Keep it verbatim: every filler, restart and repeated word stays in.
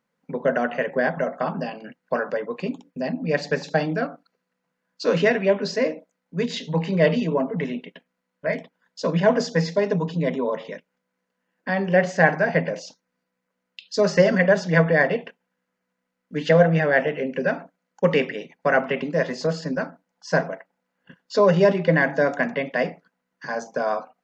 booker dot heroku app dot com, then followed by booking. Then we are specifying the, so here we have to say which booking I D you want to delete it, right? So we have to specify the booking I D over here. And let's add the headers. So same headers we have to add it, whichever we have added into the put A P I for updating the resource in the server. So here you can add the content type as the